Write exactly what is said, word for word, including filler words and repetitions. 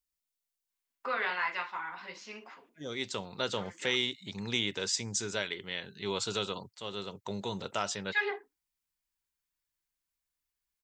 个人来讲反而很辛苦，有一种那种非盈利的性质在里面。如果是这种做这种公共的大型的，就是